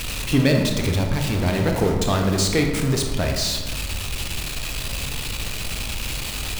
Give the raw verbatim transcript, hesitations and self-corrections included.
She meant to get her packing done in record time and escape from this place.